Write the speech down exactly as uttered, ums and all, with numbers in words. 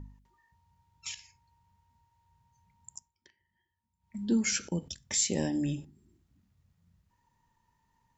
Душ от Xiaomi.